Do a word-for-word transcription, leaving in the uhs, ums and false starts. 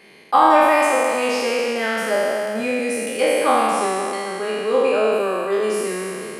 On their Facebook page, they've announced that new music is coming soon and the wait will be over really soon.